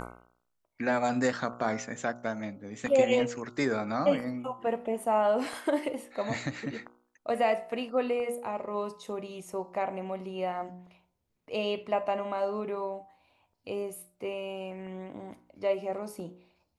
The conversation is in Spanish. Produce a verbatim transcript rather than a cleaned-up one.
La bandeja paisa, exactamente. Dice que bien Que surtido, ¿no? es Bien. súper pesado. Es como, o sea, es frijoles, arroz, chorizo, carne molida, eh, plátano maduro, este, mm, ya dije arroz, sí.